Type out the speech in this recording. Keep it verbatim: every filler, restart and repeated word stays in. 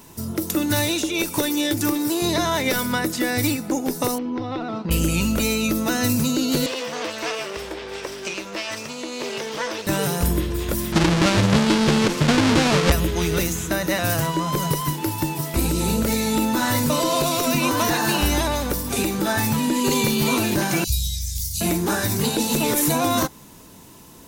Tunaishi kwenye dunia ya majaribu, Allah nilinde imani, imani yangu iwe salama. Nilinde imani, oh, imani, imani, imani, imani.